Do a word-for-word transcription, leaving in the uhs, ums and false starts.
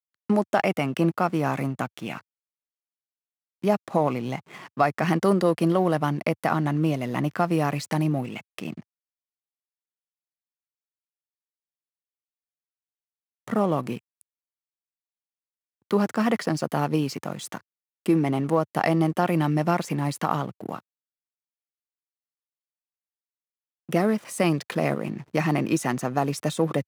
mutta etenkin kaviaarin takia. Ja Paulille, vaikka hän tuntuukin luulevan, että annan mielelläni kaviaaristani muillekin. Prologi. tuhatkahdeksansataaviisitoista. Kymmenen vuotta ennen tarinamme varsinaista alkua. Gareth Saint Clairin ja hänen isänsä välistä suhdetta